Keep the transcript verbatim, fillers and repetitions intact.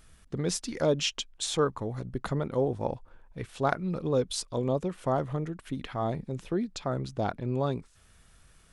The misty-edged circle had become an oval, a flattened ellipse another five hundred feet high and three times that in length.